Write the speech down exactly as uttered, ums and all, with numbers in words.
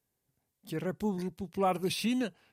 que a República Popular da China